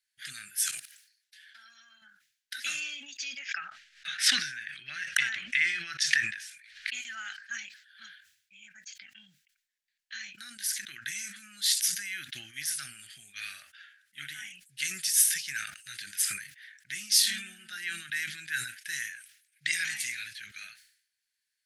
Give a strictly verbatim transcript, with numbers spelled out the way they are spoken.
そうなんですよ。あただ、英日ですか？あ、そうですね。わえーとはい。英和辞典ですね。英和、はい。あ、英和辞典。うん。はい。なんですけど、例文の質で言うと、ウィズダムの方が、よりはい。現実的な、なんていうんですかね、練うー習問題用のん。例文ではなくて、リアリはい。ティがあるというか、